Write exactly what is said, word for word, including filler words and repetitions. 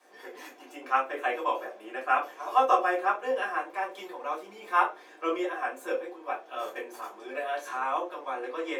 จริงๆครับใครๆก็บอกแบบนี้นะครับข้อต่อไปครับเรื่องอาหารการกินของเราที่นี่ครับเรามีอาหารเสิร์ฟให้คุณวัดเอ่อเป็นสามมื้อนะฮะเช้ากลางวันแล้วก็เย็น